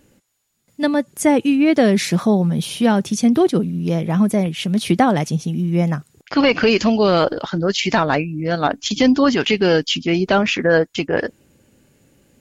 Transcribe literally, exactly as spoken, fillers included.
那么在预约的时候，我们需要提前多久预约？然后在什么渠道来进行预约呢？各位可以通过很多渠道来预约了，提前多久这个取决于当时的这个